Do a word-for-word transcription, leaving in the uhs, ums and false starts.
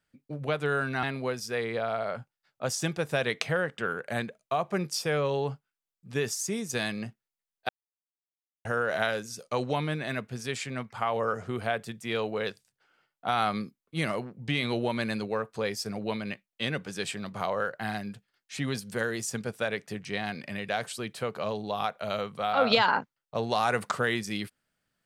whether or not was a uh, a sympathetic character. And up until this season, her as a woman in a position of power who had to deal with, um, you know, being a woman in the workplace and a woman in a position of power. And she was very sympathetic to Jan. And it actually took a lot of, uh, oh yeah, a lot of crazy